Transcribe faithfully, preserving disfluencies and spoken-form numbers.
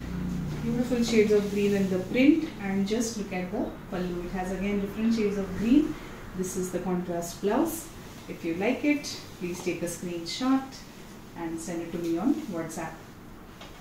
Beautiful shades of green in the print, and just look at the pallu. It has again different shades of green. This is the contrast blouse. If you like it, please take a screenshot and send it to me on WhatsApp.